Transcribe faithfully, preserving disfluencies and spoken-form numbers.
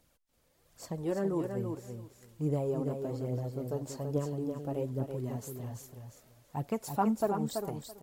Senyora Lourdes, li deia una pagesa tot ensenyant-li un parell de pollastres, aquests fan per vostè.